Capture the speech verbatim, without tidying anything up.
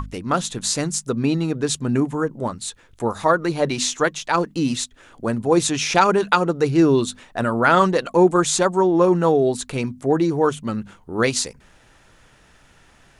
They must have sensed the meaning of this maneuver at once, for hardly had he stretched out east when voices shouted out of the hills, and around and over several low knolls came forty horsemen racing.